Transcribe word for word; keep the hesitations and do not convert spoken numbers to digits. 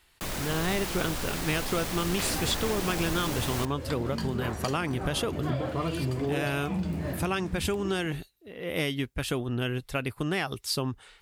Nej, det tror jag inte. Men jag tror att man missförstår Magdalena Andersson om man tror att hon är en falangperson. Eh, falangpersoner är ju personer traditionellt som